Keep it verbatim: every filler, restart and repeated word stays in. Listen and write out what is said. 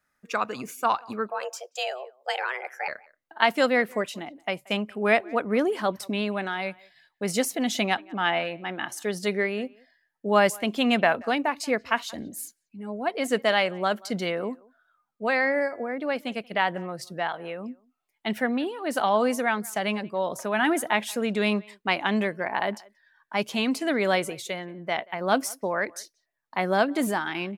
job that you thought you were going to do later on in a career? I feel very fortunate. I think where, what really helped me when I was just finishing up my, my master's degree was thinking about going back to your passions. You know, what is it that I love to do? Where, where do I think I could add the most value? And for me, it was always around setting a goal. So when I was actually doing my undergrad, I came to the realization that I love sport, I love design,